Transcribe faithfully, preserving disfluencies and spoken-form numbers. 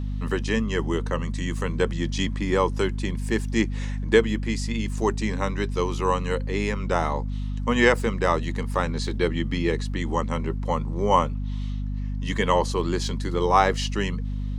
Virginia. We're coming to you from W G P L thirteen fifty, W P C E fourteen hundred. Those are on your A M dial. On your F M dial, you can find us at W B X B one hundred point one. You can also listen to the live stream